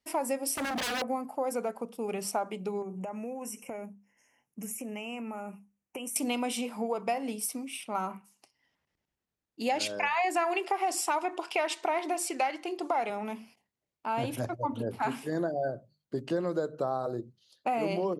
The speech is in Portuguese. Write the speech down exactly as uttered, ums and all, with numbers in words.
fazer você lembrar alguma coisa da cultura, sabe? Do, da música, do cinema. Tem cinemas de rua belíssimos lá. E as É, praias, a única ressalva é porque as praias da cidade tem tubarão, né? Aí fica complicado. pequena, pequeno detalhe. Eu, É, mo-